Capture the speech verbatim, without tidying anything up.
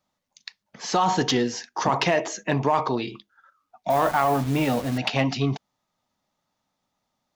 Sausages, croquettes and broccoli are our meal in the canteen.